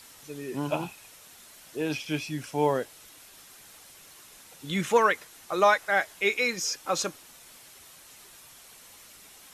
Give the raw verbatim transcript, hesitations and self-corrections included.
Mm-hmm. uh, it's just euphoric. Euphoric. I like that. It is. I suppose.